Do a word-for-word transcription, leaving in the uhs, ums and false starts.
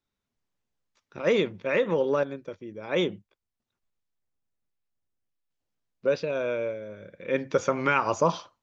عيب عيب والله اللي انت فيه ده عيب. باشا، انت سماعة صح؟